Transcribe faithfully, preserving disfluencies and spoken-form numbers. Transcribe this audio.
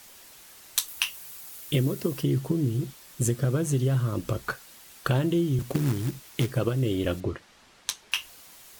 Emotoka ikumi zikaba ziri aha mpaka kandi ey'ikumi ekaba neiragura.